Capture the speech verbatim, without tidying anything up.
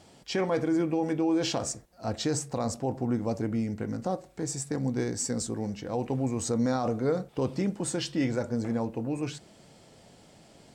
Cel mai târziu două mii douăzeci și șase. Acest transport public va trebui implementat pe sistemul de sensuri unice. Autobuzul să meargă, tot timpul să știe exact când îți vine autobuzul.